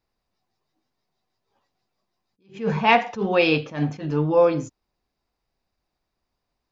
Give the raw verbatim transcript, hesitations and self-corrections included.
If you have to wait until the war is